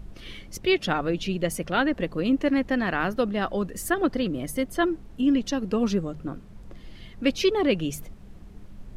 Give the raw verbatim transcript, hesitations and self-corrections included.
spriječavajući ih da se klade preko interneta na razdoblja od samo tri mjeseca ili čak doživotno. Većina registri